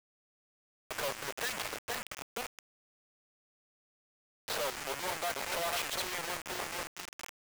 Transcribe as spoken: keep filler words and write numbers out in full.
So we're going back to the options.